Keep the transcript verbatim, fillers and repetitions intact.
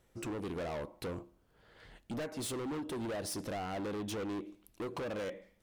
trentuno virgola otto. I dati sono molto diversi tra le regioni e occorre